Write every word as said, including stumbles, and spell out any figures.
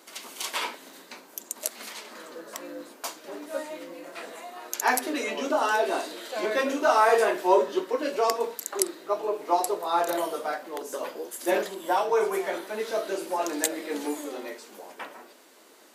Actually, you do the iodine. You can do the iodine for you put a drop of, a couple of drops of iodine on the Bactinol cell. Then that way we can finish up this one and then we can move to the next one.